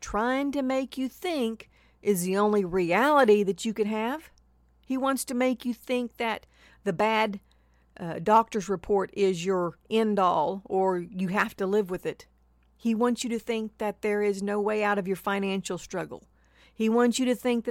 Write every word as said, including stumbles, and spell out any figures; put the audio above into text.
trying to make you think is the only reality that you could have. He wants to make you think that the bad uh, doctor's report is your end-all, or you have to live with it. He wants you to think that there is no way out of your financial struggle. He wants you to think